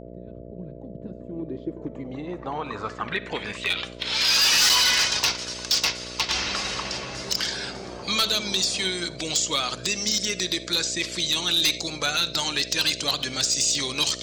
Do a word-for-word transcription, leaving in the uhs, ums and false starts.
Pour la cooptation des chefs coutumiers dans les assemblées provinciales. Madame, Messieurs, bonsoir. Des milliers de déplacés fuyant les combats dans le territoire de Massissi au Nord